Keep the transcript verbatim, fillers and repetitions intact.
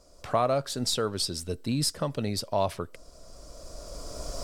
products and services that these companies offer